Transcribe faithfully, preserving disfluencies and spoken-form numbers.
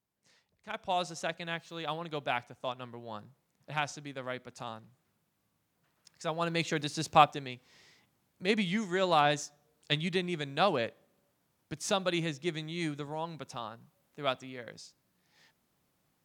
Can I pause a second, actually? I want to go back to thought number one. It has to be the right baton. Because I want to make sure this just popped in me. Maybe you realize, and you didn't even know it, but somebody has given you the wrong baton throughout the years.